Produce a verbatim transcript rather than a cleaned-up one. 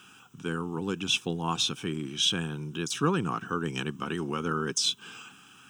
their religious philosophies, and it's really not hurting anybody, whether it's